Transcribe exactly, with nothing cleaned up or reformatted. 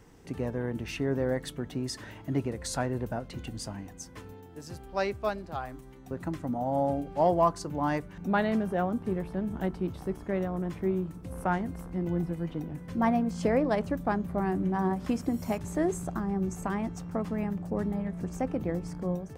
together and to share their expertise and to get excited about teaching science. This is Play Fun Time. They come from all, all walks of life. My name is Ellen Peterson. I teach sixth grade elementary science in Windsor, Virginia. My name is Sherry Lathrop. I'm from uh, Houston, Texas. I am Science Program Coordinator for secondary schools.